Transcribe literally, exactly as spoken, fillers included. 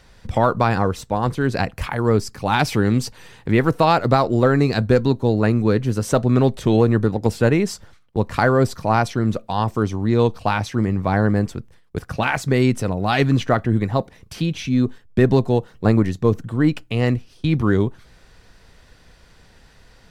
part by our sponsors at Kairos Classrooms. Have you ever thought about learning a biblical language as a supplemental tool in your biblical studies? Well, Kairos Classrooms offers real classroom environments with, with classmates and a live instructor who can help teach you biblical languages, both Greek and Hebrew.